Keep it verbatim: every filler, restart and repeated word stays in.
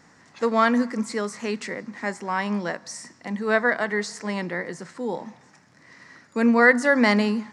The one who conceals hatred has lying lips, and whoever utters slander is a fool. When words are many,